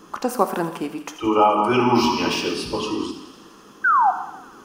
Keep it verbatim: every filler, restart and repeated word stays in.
Czesław Rynkiewicz. Która wyróżnia się spośród